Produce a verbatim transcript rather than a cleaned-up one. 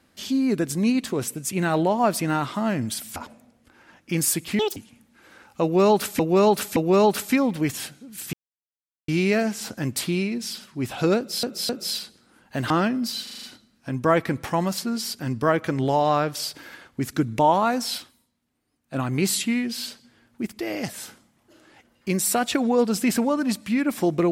here that's near to us, that's in our lives, in our homes. Insecurity. A world, a world, a world filled with fears and tears, with hurts and homes and broken promises and broken lives, with goodbyes and I miss yous, with death. In such a world as this, a world that is beautiful, but a